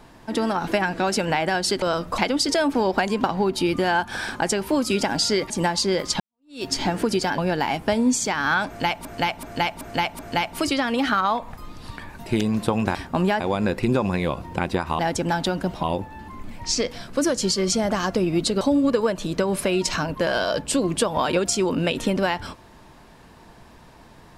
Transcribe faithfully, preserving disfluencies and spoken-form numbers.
当中呢，非常高兴我们来到是呃台中市政府环境保护局的啊这个副局长室，请到是陈义陈副局长朋友来分享，来来来来来，副局长你好，听中台我们要台湾的听众朋友大家好，来到节目当中跟朋友。是，不错。其实现在大家对于这个空污的问题都非常的注重哦，尤其我们每天都在